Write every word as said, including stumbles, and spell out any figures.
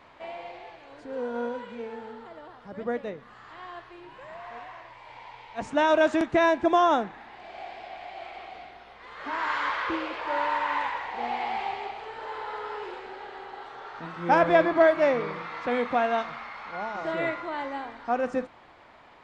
to you. Happy birthday. Happy birthday. As loud as you can, come on. Happy birthday to you. Thank you. Happy, happy birthday. Sir Kuala. Wow. Sir Kuala. How does it